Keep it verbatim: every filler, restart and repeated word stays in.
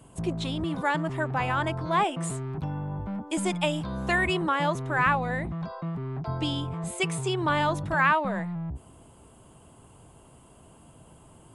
could Jamie run with her bionic legs? Is it A, thirty miles per hour, B, sixty miles per hour,